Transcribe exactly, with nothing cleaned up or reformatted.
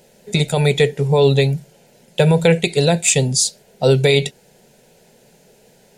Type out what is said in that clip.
committed to holding democratic elections, albeit